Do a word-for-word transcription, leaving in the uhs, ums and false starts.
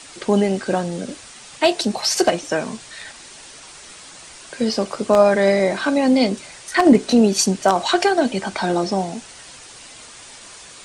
도는 그런 하이킹 코스가 있어요. 그래서 그거를 하면은 산 느낌이 진짜 확연하게 다 달라서